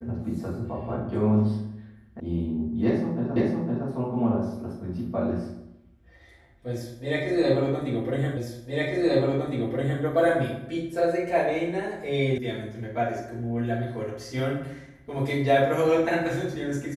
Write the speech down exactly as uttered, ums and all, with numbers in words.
las pizzas de Papa John's y, y eso, esas, eso, esas son como las, las principales. Pues mira que estoy de acuerdo contigo, por ejemplo, pues, mira que estoy de acuerdo contigo, por ejemplo, para mí, pizzas de cadena, eh, obviamente me parece como la mejor opción, como que ya he probado tantas opciones que